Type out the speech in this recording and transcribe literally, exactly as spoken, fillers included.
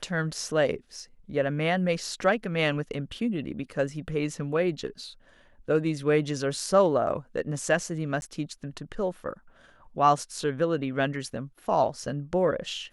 turned slaves. Yet a man may strike a man with impunity because he pays him wages, though these wages are so low that necessity must teach them to pilfer, whilst servility renders them false and boorish.